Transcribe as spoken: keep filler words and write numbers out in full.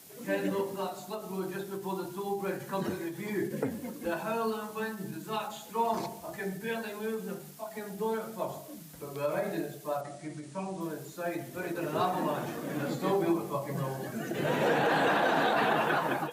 Heading up that slip road just before the toll bridge coming into view. The howling wind is that strong, I can barely move the fucking door at first. But with a ride in its back, it can be turned on its side, buried in an avalanche, and I'll still be able to fucking roll.